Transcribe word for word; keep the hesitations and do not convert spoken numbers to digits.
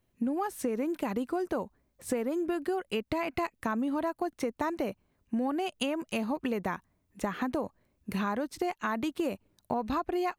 ᱱᱚᱶᱟ ᱥᱮᱹᱨᱮᱹᱧ ᱠᱟᱹᱨᱤᱜᱚᱞ ᱫᱚ ᱥᱮᱹᱨᱮᱹᱧ ᱵᱮᱜᱚᱨ ᱮᱴᱟᱜ ᱮᱴᱟᱜ ᱠᱟᱹᱢᱤᱦᱚᱨᱟ ᱠᱚ ᱪᱮᱛᱟᱱ ᱨᱮ ᱢᱚᱱᱮ ᱮᱢ ᱮᱦᱚᱵ ᱞᱮᱫᱟ ᱡᱟᱦᱟᱸ ᱫᱚ ᱜᱷᱟᱨᱚᱸᱡᱽ ᱨᱮ ᱟᱹᱰᱤ ᱜᱮ ᱚᱵᱷᱟᱵᱽ ᱨᱮᱭᱟᱜ